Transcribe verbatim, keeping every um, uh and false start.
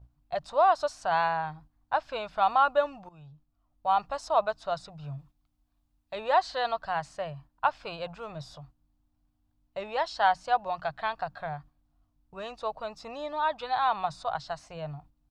Eto aso saa afen frama bembui wan pese obeto aso biom. Ewia hye no ka se afe eduru me so. Ewia hye ase abon kakran kakra. We nto kwantuni no adwene amaso ahyase no.